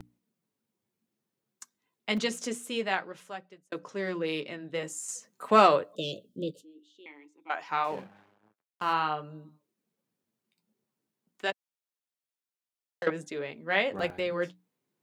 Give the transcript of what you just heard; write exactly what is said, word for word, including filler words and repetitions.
And just to see that reflected so clearly in this quote that Nikki shares about how um, that was doing, right? Right. Like they were